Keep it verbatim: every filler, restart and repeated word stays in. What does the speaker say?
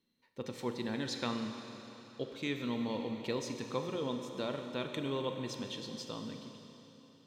dat de forty-niners gaan opgeven om, uh, om Kelsey te coveren, want daar, daar kunnen wel wat mismatches ontstaan, denk ik.